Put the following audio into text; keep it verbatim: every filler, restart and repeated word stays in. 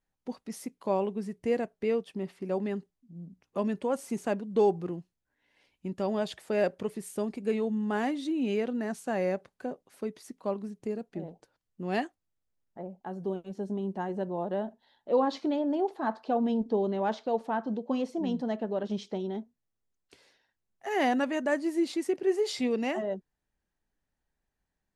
por psicólogos e terapeutas, minha filha, aumen- aumentou assim, sabe, o dobro. Então, eu acho que foi a profissão que ganhou mais dinheiro nessa época, foi psicólogos e É, terapeuta, não é? é. As doenças mentais agora. Eu acho que nem, nem o fato que aumentou, né? Eu acho que é o fato do Hum. conhecimento, né, que agora a gente tem, né? É, na verdade, existir sempre existiu, né? É,